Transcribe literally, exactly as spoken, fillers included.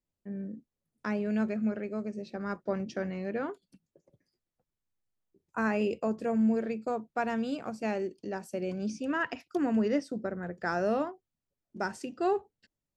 Mm, Hay uno que es muy rico que se llama Poncho Negro. Hay otro muy rico para mí, o sea, el- la Serenísima es como muy de supermercado básico,